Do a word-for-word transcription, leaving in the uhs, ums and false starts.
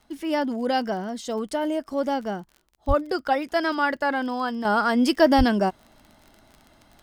ಮಾಲ್ಫಿಯಾದ್ ಊರಾಗ ಶೌಚಾಲಯಕ್ಕ್ ಹೋದಾಗ ಹೊಡ್ದು ಕಳ್ತನಾ ಮಾಡ್ತಾರನೋ ಅನ್ನ ಅಂಜಿಕದ ನಂಗ.